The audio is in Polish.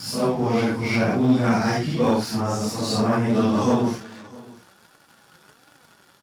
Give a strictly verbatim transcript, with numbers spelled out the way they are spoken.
Sokół rzekł, że Unia I P box ma zastosowanie do dochodów